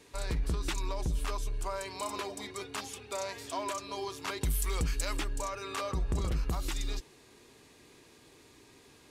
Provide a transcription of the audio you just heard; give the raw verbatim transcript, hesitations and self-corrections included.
Hey, took some losses, felt some pain. Mama know we been through some things. All I know is make it flip. Everybody love the whip. I see this